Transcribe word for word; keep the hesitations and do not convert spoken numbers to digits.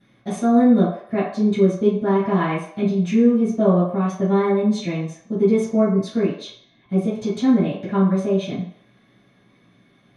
A sullen look crept into his big black eyes, and he drew his bow across the violin strings with a discordant screech, as if to terminate the conversation.